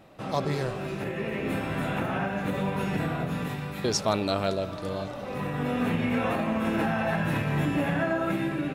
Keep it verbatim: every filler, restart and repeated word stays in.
I'll be here. It was fun though, I loved it a lot.